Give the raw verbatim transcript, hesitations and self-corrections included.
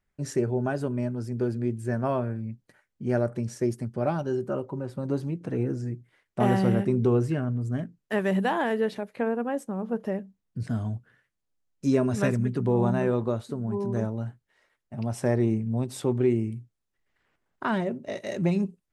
encerrou mais ou menos em dois mil e dezenove e ela tem seis temporadas, então ela começou em dois mil e treze. Então, olha só, já É, tem doze anos, né? é verdade, eu achava que ela era mais nova até. Não. E é uma série Mas muito muito boa, né? boa, Eu gosto muito muito boa. dela. É uma série muito sobre. Ah, é, é- é bem